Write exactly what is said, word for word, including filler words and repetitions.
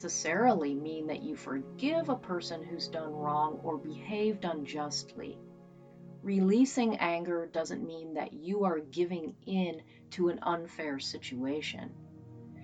necessarily mean that you forgive a person who's done wrong or behaved unjustly. Releasing anger doesn't mean that you are giving in to an unfair situation.